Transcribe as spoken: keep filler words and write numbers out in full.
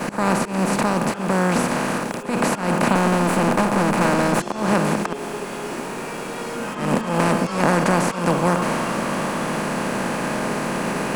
crossings, tall timbers, creekside commons, and upland commons all have, and we are addressing the work